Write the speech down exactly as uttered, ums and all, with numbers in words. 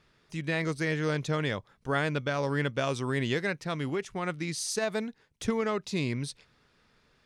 Matthew Dangles, D'Angelo Antonio, Brian the Ballerina Balzerina. You're going to tell me which one of these seven two and oh teams